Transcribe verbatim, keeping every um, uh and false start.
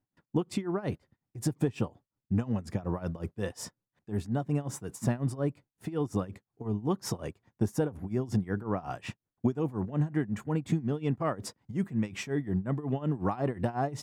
Look to your right. It's official. No one's got a ride like this. There's nothing else that sounds like, feels like, or looks like the set of wheels in your garage. With over one hundred twenty-two million parts, you can make sure your number one ride or die